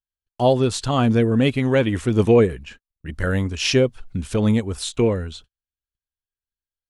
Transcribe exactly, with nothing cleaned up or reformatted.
All this time they were making ready for the voyage, repairing the ship and filling it with stores.